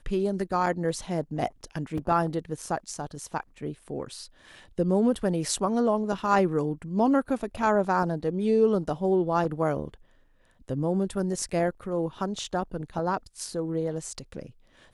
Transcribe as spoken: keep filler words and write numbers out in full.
P and the gardener's head met and rebounded with such satisfactory force. The moment when he swung along the high road, monarch of a caravan and a mule and the whole wide world. The moment when the scarecrow hunched up and collapsed so realistically.